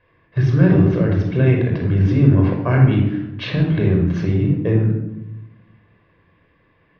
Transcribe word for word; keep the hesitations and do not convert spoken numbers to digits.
His medals are displayed at the Museum of Army Chaplaincy in